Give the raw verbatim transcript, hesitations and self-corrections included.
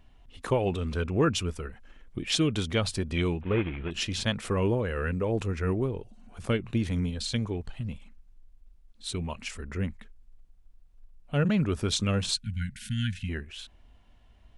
He called and had words with her, which so disgusted the old lady that she sent for a lawyer and altered her will, without leaving me a single penny. So much for drink. I remained with this nurse about five years.